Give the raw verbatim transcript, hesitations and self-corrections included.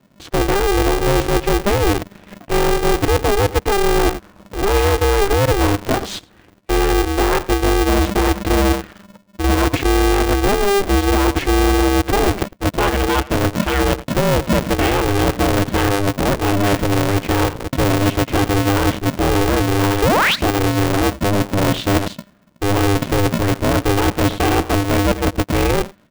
slow down, you don't lose what you've gained. And when people look at them and like, why haven't I heard about this? And that again goes back to the option you're never given is the option you're never told. We're talking about the retirement tool for today on the No Phone Retirement Report. My wife and I reach out to Alicia Chuck and Josh and phone number is seven zero four four six one two three four. If you'd like to set up a visit with the team,